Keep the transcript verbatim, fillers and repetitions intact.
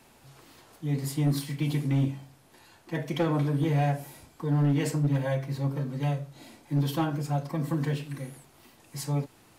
ये decision strategic नहीं है। टैक्टिकल मतलब ये है कि उन्होंने ये समझा है कि इस वक्त बजाय हिंदुस्तान के साथ कन्फ्रंटेशन के इस वक्त